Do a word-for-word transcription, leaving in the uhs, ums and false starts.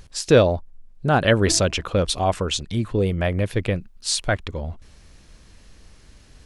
Still, not every such eclipse offers an equally magnificent spectacle.